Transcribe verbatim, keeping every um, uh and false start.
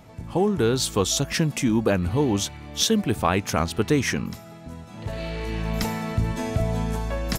Holders for suction tube and hose simplify transportation.